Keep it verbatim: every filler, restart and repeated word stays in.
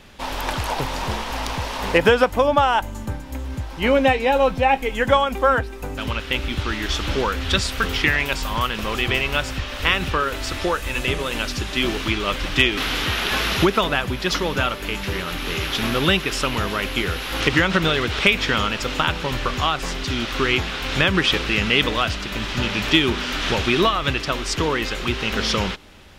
If there's a puma, you in that yellow jacket, you're going first. I want to thank you for your support, just for cheering us on and motivating us, and for support in enabling us to do what we love to do. With all that, we just rolled out a Patreon page, and the link is somewhere right here. If you're unfamiliar with Patreon, it's a platform for us to create membership to enable us to continue to do what we love and to tell the stories that we think are so important.